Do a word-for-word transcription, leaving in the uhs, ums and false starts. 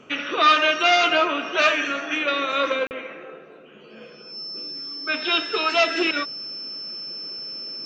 خاندان حسین رو بیاورید به چه صورتی